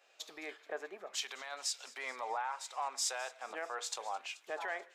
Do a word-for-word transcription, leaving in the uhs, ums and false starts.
to be as a Devo. She demands being the last on set and the yep. first to lunch. That's right.